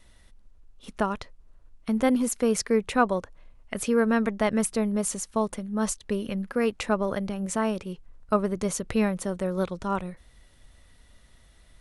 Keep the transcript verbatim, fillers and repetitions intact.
he thought, and then his face grew troubled as he remembered that Mister and Missus Fulton must be in great trouble and anxiety over the disappearance of their little daughter.